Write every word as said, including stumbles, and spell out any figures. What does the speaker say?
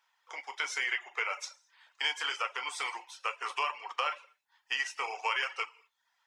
când puteți să-i recuperați. Bineînțeles, dacă nu sunt rupți, dacă sunt doar murdari, există o variantă